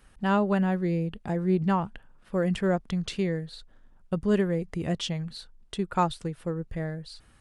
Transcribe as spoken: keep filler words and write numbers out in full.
Now when I read, I read not, for interrupting tears obliterate the etchings, too costly for repairs.